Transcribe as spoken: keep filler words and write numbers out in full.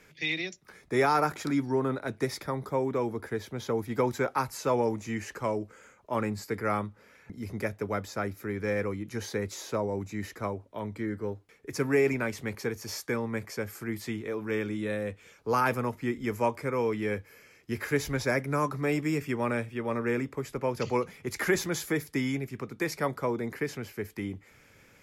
period. They are actually running a discount code over Christmas. So if you go to at Soho Juice Co on Instagram, you can get the website through there, or you just search Soho Juice Co on Google. It's a really nice mixer. It's a still mixer, fruity. It'll really uh, liven up your, your vodka or your your Christmas eggnog, maybe, if you wanna if you wanna really push the boat up. But it's Christmas fifteen. If you put the discount code in, Christmas fifteen.